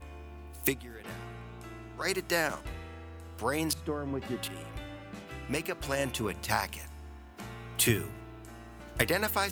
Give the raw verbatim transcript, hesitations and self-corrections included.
Figure it out. Write it down. Brainstorm with your team. Make a plan to attack it. Two, identify